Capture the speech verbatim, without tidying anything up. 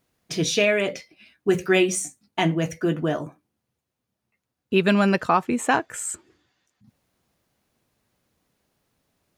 to share it with grace and with goodwill. Even when the coffee sucks?